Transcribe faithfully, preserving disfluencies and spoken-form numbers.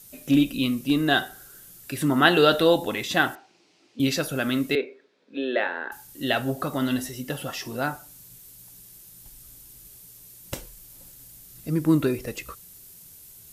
clic y entienda que su mamá lo da todo por ella y ella solamente la, la busca cuando necesita su ayuda. Es mi punto de vista, chicos.